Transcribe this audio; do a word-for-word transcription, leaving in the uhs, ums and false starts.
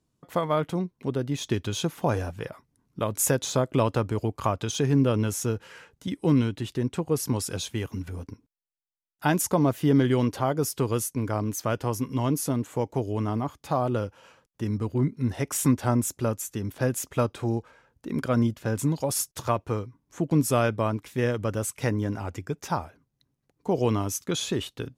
Verwaltung oder die städtische Feuerwehr. Laut Setschak lauter bürokratische Hindernisse, die unnötig den Tourismus erschweren würden. eins Komma vier Millionen Tagestouristen gaben zweitausendneunzehn vor Corona nach Thale, dem berühmten Hexentanzplatz, dem Felsplateau, dem Granitfelsen Rosttrappe, fuhren Seilbahn quer über das canyonartige Tal. Corona ist Geschichte.